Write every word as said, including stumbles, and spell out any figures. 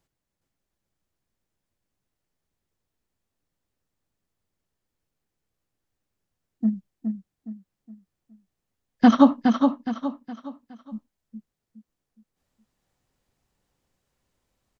嗯嗯嗯嗯嗯，然后然后然后然后然后，